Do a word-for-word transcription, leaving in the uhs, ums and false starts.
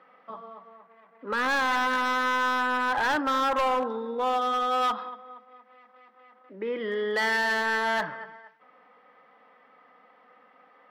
ما أمر الله بالله